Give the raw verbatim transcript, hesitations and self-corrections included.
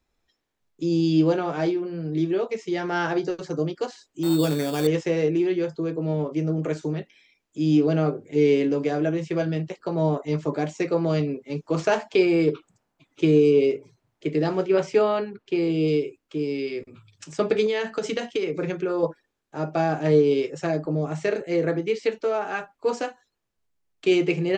Y bueno, hay un libro que se llama Hábitos Atómicos y bueno, mi mamá leyó ese libro, yo estuve como viendo un resumen y bueno, eh, lo que habla principalmente es como enfocarse como en, en cosas que, que, que te dan motivación, que, que son pequeñas cositas que, por ejemplo, apa- eh, o sea, como hacer, eh, repetir ciertas cosas que te generan